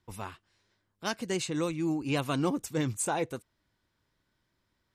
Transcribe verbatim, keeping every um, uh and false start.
טובה. רק כדי שלא יהיו אי הבנות באמצע את